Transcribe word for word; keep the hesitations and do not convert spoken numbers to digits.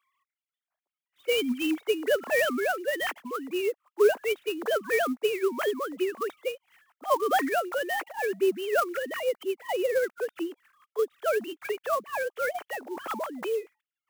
ভগবান রঙ্গনাথ আৰু দেৱী ৰঙ্গনায়কী ঠাইৰ প্ৰতি উৎসৰ্গীকৃত ভাৰতৰ এটা গুহা মন্দিৰ।